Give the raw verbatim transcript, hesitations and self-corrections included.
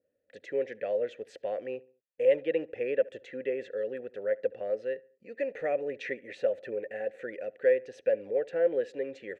to two hundred dollars with SpotMe, and getting paid up to two days early with direct deposit, you can probably treat yourself to an ad-free upgrade to spend more time listening to your